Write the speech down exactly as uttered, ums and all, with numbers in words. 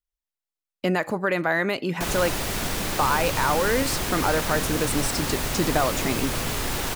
in that corporate environment, you have to like buy hours from other parts of the business to, de- to develop training.